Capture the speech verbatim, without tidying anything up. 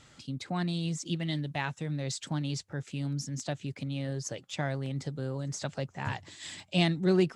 nineteen twenties. Even in the bathroom, there's twenties perfumes and stuff you can use, like Charlie and Taboo and stuff like that. And really